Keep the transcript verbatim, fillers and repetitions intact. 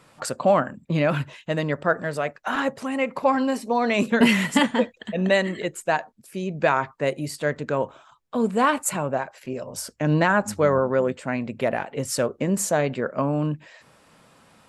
of corn, you know, and then your partner's like, oh, I planted corn this morning. And then it's that feedback that you start to go, oh, that's how that feels. And that's where we're really trying to get at is so inside your own